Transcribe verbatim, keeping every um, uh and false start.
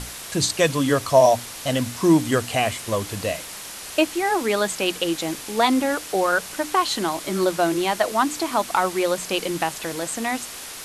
to schedule your call and improve your cash flow today. If you're a real estate agent, lender, or professional in Livonia that wants to help our real estate investor listeners,